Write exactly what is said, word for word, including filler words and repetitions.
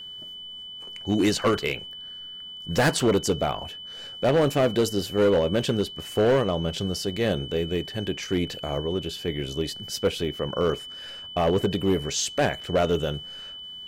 who is hurting. That's what it's about. Babylon five does this very well. I've mentioned this before, and I'll mention this again. They they tend to treat uh, religious figures, at least especially from Earth, uh, with a degree of respect rather than